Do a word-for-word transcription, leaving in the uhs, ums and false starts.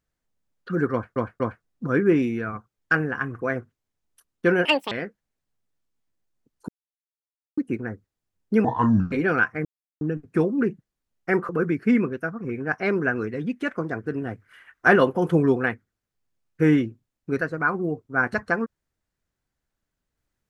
Thôi được rồi, rồi, rồi. Bởi vì ờ, anh là anh của em, cho nên anh sẽ cái chuyện này. Nhưng mà anh nghĩ rằng là em nên trốn đi. Em không, bởi vì khi mà người ta phát hiện ra em là người đã giết chết con chằn tinh này, ái lộn, con thuần luồng này, thì người ta sẽ báo vua và chắc chắn